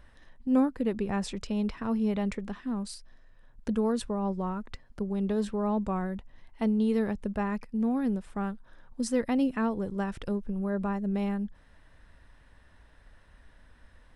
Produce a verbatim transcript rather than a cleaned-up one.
nor could it be ascertained how he had entered the house. The doors were all locked, the windows were all barred, and neither at the back nor in the front was there any outlet left open whereby the man